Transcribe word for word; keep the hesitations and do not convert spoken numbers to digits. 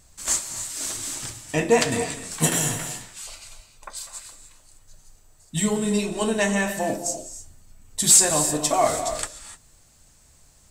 And that nigga, you only need one and a half volts to set off a charge.